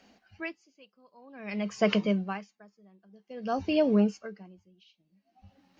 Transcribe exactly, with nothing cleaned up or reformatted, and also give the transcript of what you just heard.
Fritz is a co-owner and executive vice president of the Philadelphia Wings organization.